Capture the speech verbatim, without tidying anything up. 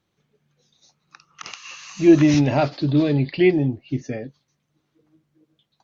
"You didn't have to do any cleaning," he said.